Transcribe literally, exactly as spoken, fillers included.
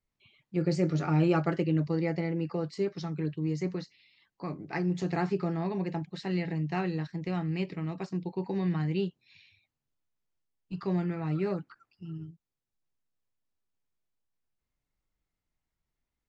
Yo qué sé, pues ahí aparte que no podría tener mi coche, pues aunque lo tuviese, pues co- hay mucho tráfico, ¿no? Como que tampoco sale rentable, la gente va en metro, ¿no? Pasa un poco como en Madrid y como en Nueva York. que-